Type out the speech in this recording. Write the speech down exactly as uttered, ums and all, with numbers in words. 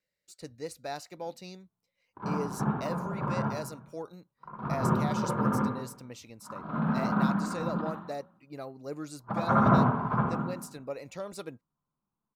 to this basketball team is every bit as important as Cassius Winston is to Michigan State. And not to say that one that, you know, Livers is better than, than Winston, but in terms of